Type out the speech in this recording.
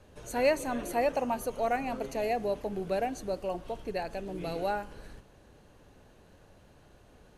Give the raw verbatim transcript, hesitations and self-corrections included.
Saya saya termasuk orang yang percaya bahwa pembubaran sebuah kelompok tidak akan membawa